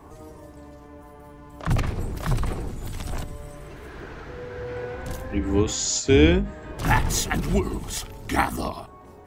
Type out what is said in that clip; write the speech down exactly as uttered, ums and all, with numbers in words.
E você... Bats and wolves, gather.